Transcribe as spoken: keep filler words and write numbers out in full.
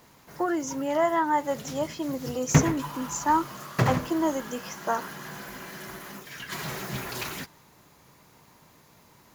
Ur yezmir ara ad d-yaf imedlisen n tensa akken ad d-ikter.